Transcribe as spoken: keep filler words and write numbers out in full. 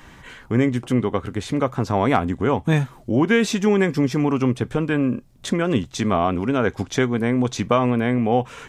은행 집중도가 그렇게 심각한 상황이 아니고요. 네. 오 대 시중은행 중심으로 좀 재편된 측면은 있지만 우리나라의 국책은행, 뭐 지방은행, 뭐